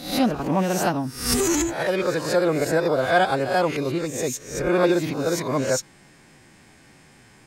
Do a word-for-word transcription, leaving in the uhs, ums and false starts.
del Patrimonio del Estado. Académicos del Museo de la Universidad de Guadalajara alertaron que en dos mil veintiséis se prevén mayores dificultades económicas